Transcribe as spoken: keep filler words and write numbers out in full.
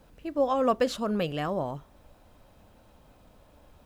พี่บุ๊กเอารถไปชนมาอีกแล้วเหรอ